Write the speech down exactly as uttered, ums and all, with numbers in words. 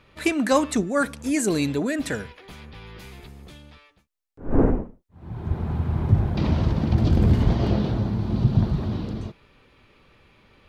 him go to work easily in the winter.